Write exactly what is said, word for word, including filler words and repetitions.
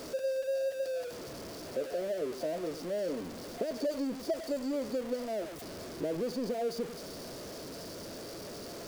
What the hell? He found his name. That's taking fucking years to run. Now this is how it's